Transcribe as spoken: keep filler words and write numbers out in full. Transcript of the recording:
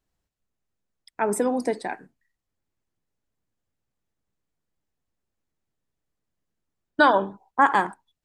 A veces me gusta echarlo. No, ah, ah.